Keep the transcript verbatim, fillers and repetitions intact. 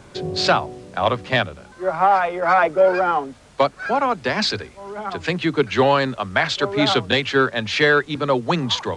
south out of Canada. You're high, you're high, go around. But what audacity to think you could join a masterpiece of nature and share even a wing stroke.